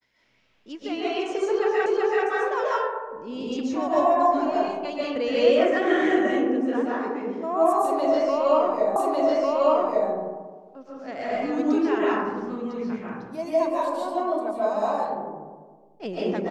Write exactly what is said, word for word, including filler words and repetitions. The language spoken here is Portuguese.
E vem segunda-feira para passar. E, tipo, não tem empresa, nada, sabe? Nossa, começou, começou. É, é muito rápido, muito rápido. E ele tá gostando do trabalho? Ele tá